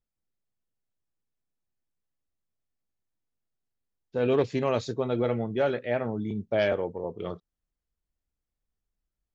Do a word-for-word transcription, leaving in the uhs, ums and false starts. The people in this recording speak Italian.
Cioè, loro fino alla seconda guerra mondiale erano l'impero proprio.